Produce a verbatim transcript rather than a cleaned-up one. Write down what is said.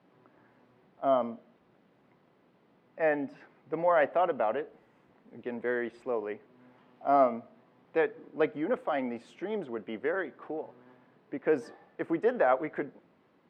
Um, and the more I thought about it, again, very slowly, um, that like unifying these streams would be very cool. Because if we did that, we could